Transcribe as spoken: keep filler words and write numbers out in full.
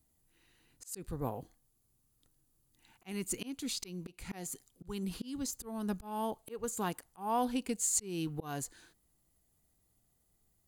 Super Bowl. And it's interesting because when he was throwing the ball, it was like all he could see was